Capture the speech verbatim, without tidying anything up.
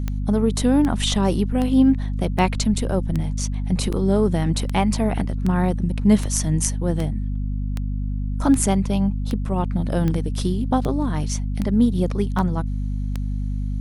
On the return of Shah Ibrahim, they begged him to open it and to allow them to enter and admire the magnificence within. Consenting, he brought not only the key but a light and immediately unlocked